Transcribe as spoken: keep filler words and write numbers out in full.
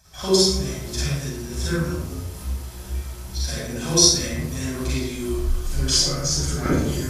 hostname. Type in the third one. Type in hostname, and it will give you the response information here.